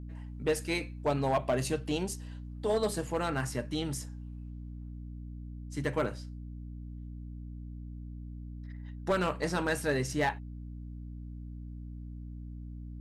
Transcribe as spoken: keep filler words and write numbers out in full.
ves que cuando apareció Teams, todos se fueron hacia Teams. ¿Sí te acuerdas? Bueno, esa maestra decía